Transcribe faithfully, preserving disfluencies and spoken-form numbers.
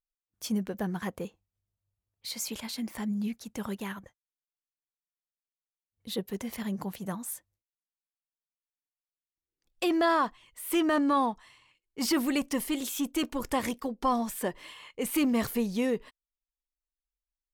Tu ne peux pas me rater. Je suis la jeune femme nue qui te regarde. Je peux te faire une confidence? Emma, c'est maman. Je voulais te féliciter pour ta récompense. C'est merveilleux.